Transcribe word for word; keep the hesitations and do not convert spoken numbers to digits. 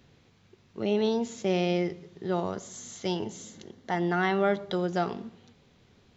Women say those things, but never do them.